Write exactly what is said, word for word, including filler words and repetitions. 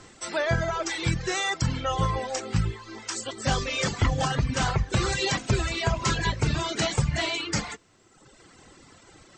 Where I really didn't know. So tell me if you wanna. Do ya, do ya wanna do this thing?